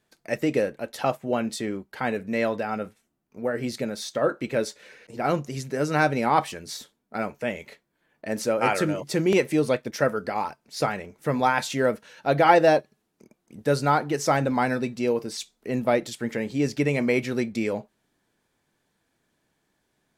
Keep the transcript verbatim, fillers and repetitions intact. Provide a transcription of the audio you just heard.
I think a, a tough one to kind of nail down of where he's going to start, because I don't, he doesn't have any options, I don't think. And so it, to, to me, it feels like the Trevor Gott signing from last year, of a guy that does not get signed a minor league deal with his invite to spring training. He is getting a major league deal.